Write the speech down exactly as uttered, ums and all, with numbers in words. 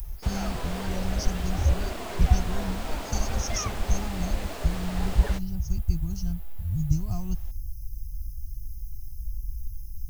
Ele já foi, pegou, já me deu aula.